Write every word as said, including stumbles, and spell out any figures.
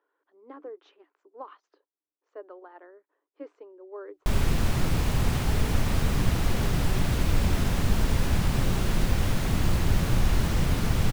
"Another chance lost," said the latter, hissing the words.